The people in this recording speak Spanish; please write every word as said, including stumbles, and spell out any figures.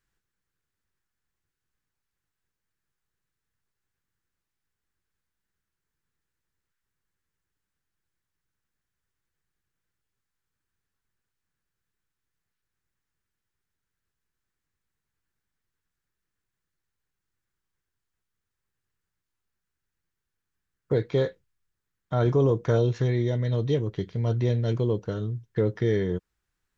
Pues que algo local sería menos diez, porque es que más bien algo local creo que